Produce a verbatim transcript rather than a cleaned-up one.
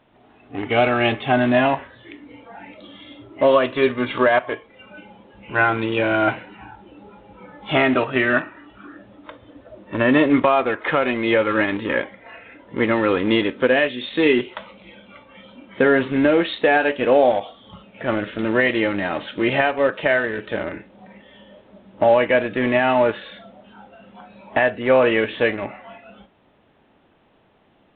We got our antenna now. All I did was wrap it around the uh, handle here, and I didn't bother cutting the other end yet. We don't really need it, but as you see, there is no static at all coming from the radio now. So we have our carrier tone. All I got to do now is add the audio signal.